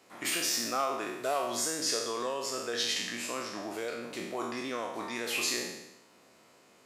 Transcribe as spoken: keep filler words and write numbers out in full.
Isso é sinal de, da ausência dolosa das instituições do governo que poderiam acudir à sociedade.